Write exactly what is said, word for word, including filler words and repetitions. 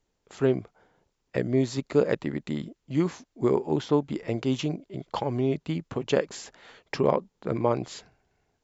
film and musical activities, youth will also be engaging in community projects throughout the month.